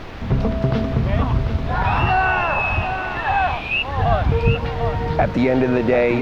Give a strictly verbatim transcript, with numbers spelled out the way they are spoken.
At the end of the day,